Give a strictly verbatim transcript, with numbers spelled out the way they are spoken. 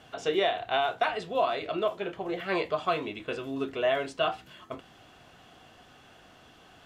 So yeah, uh, that is why I'm not going to probably hang it behind me because of all the glare and stuff. I'm